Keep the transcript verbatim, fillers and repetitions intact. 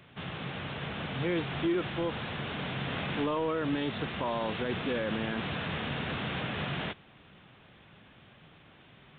Here's beautiful Lower Mesa Falls right there, man.